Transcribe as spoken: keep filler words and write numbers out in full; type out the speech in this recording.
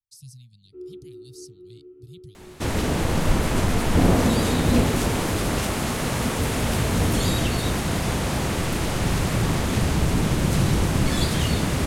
This doesn't even like, he probably lifts some weight, but he probably...